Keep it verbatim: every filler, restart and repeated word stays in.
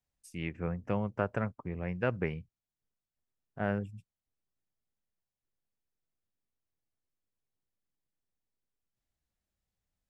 Possível, então tá tranquilo, ainda bem. Ah,